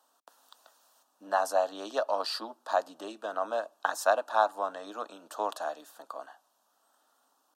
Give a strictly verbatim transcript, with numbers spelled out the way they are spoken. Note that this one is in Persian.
نظریه آشوب پدیده‌ای به نام اثر پروانه‌ای رو اینطور تعریف میکنه: